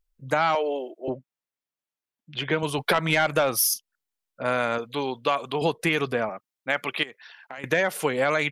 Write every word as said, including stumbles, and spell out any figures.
dar o, o digamos, o caminhar das, uh, do, do, do roteiro dela, né? Porque a ideia foi ela ir